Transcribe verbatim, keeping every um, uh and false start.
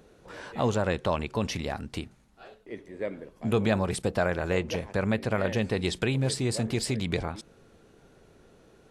a usare toni concilianti. Dobbiamo rispettare la legge, permettere alla gente di esprimersi e sentirsi libera.